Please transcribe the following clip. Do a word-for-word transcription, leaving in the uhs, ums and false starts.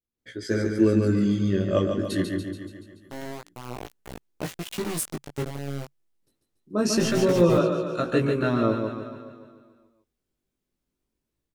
Acho que seria fulaninha, algo do tipo. Assisti isso também. Mas você chegou a, a terminar